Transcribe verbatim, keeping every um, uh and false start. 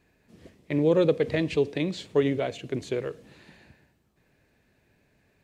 And what are the potential things for you guys to consider?